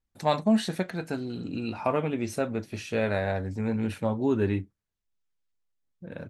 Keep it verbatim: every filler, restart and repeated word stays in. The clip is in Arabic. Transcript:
انتوا ما عندكمش فكرة ال- الحرامي اللي بيثبت في الشارع، يعني دي مش موجودة دي.